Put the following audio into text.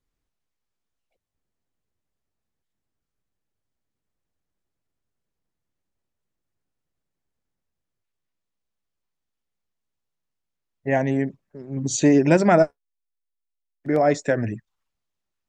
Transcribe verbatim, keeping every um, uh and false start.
يعني بس لازم على بي عايز تعمل ايه؟